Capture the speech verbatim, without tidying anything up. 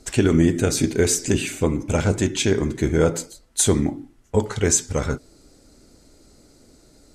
Kilometer südöstlich von Prachatice und gehört zum Okres Prachatice.